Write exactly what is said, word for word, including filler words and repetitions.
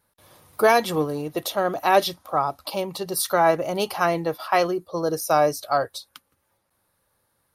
Gradually, the term agitprop came to describe any kind of highly politicized art.